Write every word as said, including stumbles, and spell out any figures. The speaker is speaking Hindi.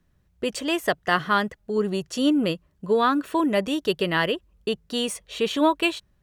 पिछले सप्ताहांत पूर्वी चीन में गुआंगफू नदी के किनारे इक्कीस शिशुओं के